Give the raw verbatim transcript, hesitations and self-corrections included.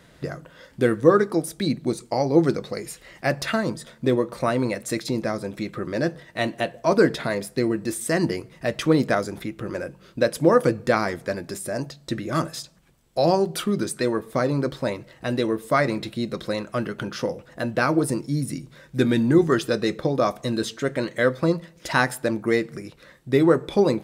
down. Their vertical speed was all over the place. At times, they were climbing at sixteen thousand feet per minute, and at other times, they were descending at twenty thousand feet per minute. That's more of a dive than a descent, to be honest. All through this, they were fighting the plane, and they were fighting to keep the plane under control, and that wasn't easy. The maneuvers that they pulled off in the stricken airplane taxed them greatly. They were pulling